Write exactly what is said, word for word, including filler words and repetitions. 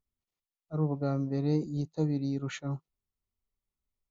ari ubwa mbere yitabiriye irushanwa